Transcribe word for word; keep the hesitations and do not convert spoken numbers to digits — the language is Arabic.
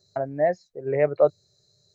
على الناس اللي هي بتقضي